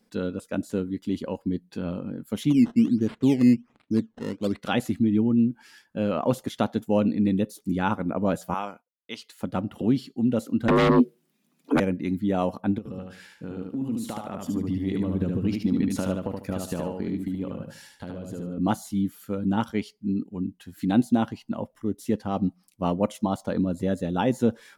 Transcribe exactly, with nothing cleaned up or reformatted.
äh, das Ganze wirklich auch mit äh, verschiedenen Investoren mit, äh, glaube ich, dreißig Millionen äh, ausgestattet worden in den letzten Jahren. Aber es war echt verdammt ruhig um das Unternehmen, während irgendwie ja auch andere äh, Uhren-Startups, über die wir immer wieder berichten im Insider-Podcast, ja auch irgendwie äh, teilweise massiv äh, Nachrichten und Finanznachrichten auch produziert haben, war Watchmaster immer sehr, sehr leise.